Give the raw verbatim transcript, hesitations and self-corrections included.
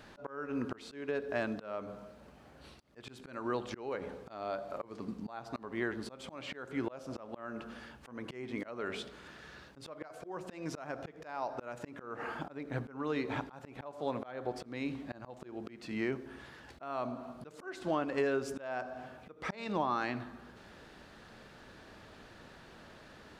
bird and pursued it, and um, it's just been a real joy uh, over the last number of years. And so I just want to share a few lessons I've learned from engaging others. And so I've got four things I have picked out that I think are, I think have been really, I think, helpful and valuable to me, and hopefully will be to you. Um, the first one is that the pain line